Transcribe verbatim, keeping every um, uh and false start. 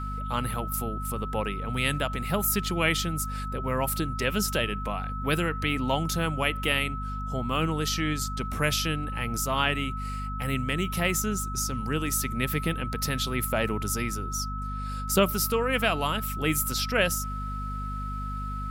unhelpful for the body, and we end up in health situations that we're often devastated by, whether it be long-term weight gain, hormonal issues, depression, anxiety, and in many cases, some really significant and potentially fatal diseases. So if the story of our life leads to stress,